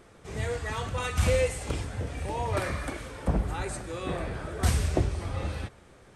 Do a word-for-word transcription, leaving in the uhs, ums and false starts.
There, round punches. Forward. Nice, good.